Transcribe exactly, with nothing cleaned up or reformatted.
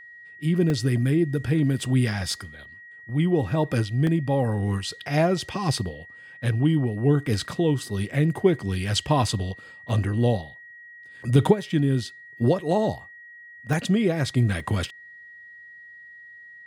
Even as they made the payments we ask them, we will help as many borrowers as possible, and we will work as closely and quickly as possible under law. The question is, what law? That's me asking that question.